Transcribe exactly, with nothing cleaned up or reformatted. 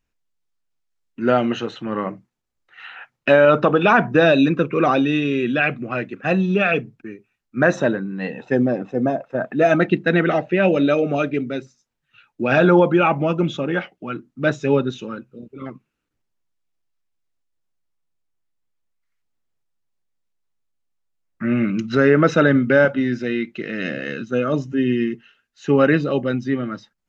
لا مش اسمران. آه طب اللاعب ده اللي انت بتقول عليه لاعب مهاجم، هل لعب مثلا في ما في ما في لا اماكن تانية بيلعب فيها، ولا هو مهاجم بس؟ وهل هو بيلعب مهاجم صريح ولا بس؟ هو ده السؤال، هو بيلعب. مم. زي مثلا مبابي، زي ك- آه، زي قصدي سواريز او بنزيما مثلا.